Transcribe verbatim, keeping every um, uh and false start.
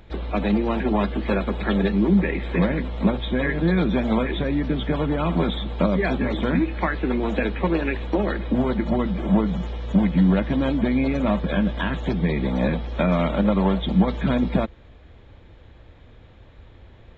of anyone who wants to set up a permanent moon base there. Right. Let's, there it is. And let's say you discover the Atlas. Uh, yeah, there's huge parts of the moon that are totally unexplored. Would would would would you recommend digging it up and activating it? Uh, in other words, what kind of